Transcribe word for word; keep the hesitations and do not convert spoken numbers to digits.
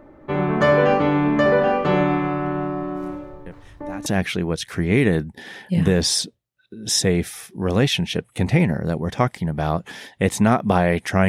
That's actually what's created yeah. this safe relationship container that we're talking about. It's not by trying